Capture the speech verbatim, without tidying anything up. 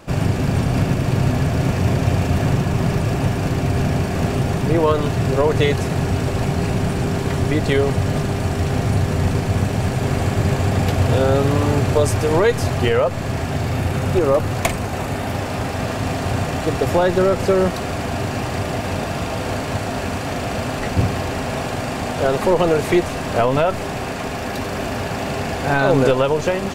V one, rotate, V two, and positive right, gear up, gear up, keep the flight director, and four hundred feet, L N A V, and the level change.